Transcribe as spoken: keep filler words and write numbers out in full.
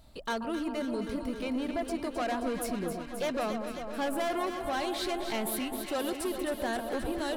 আগ্রহীদের মধ্যে থেকে নির্বাচিত করা হয়েছিল এবং হাজারো খোয়াইশেন ऐसी চলচ্চিত্রে তার অভিনয়